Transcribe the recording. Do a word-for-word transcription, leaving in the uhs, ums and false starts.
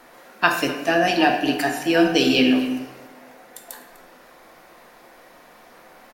afectada y la aplicación de hielo.